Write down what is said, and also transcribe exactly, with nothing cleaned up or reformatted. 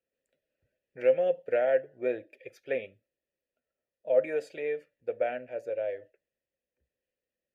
Drummer Brad Wilk explained, Audioslave, the band has arrived.